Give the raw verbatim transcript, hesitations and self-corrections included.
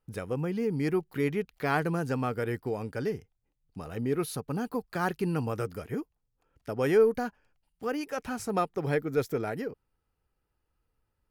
जब मैले मेरो क्रेडिट कार्डमा जम्मा गरेको अङ्कले मलाई मेरो सपनाको कार किन्न मद्दत गऱ्यो तब यो एउटा परीकथा समाप्त भएको जस्तो लाग्यो।